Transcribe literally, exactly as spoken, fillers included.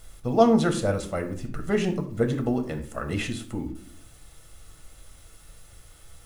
The lungs are satisfied with the provision of vegetable and farinaceous food.